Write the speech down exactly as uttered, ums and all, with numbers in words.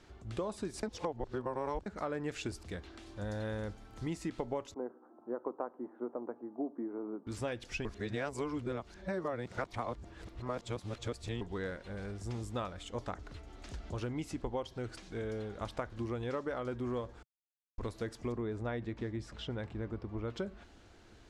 Dosyć słabo wybranych, ale nie wszystkie. Eee, misji pobocznych jako takich, że tam takich głupich, że znajdź przyjaciół, zarzucę Macios, Macios cię próbuję e, znaleźć, o tak. Może misji pobocznych e, aż tak dużo nie robię, ale dużo po prostu eksploruję, znajdziek, jakichś skrzynek i tego typu rzeczy.